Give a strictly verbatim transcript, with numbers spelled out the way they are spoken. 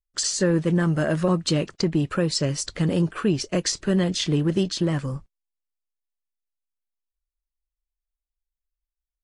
so the number of objects to be processed can increase exponentially with each level.